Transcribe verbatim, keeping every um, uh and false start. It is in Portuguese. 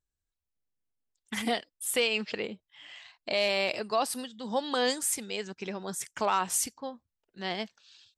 Sempre. É, eu gosto muito do romance mesmo, aquele romance clássico, né?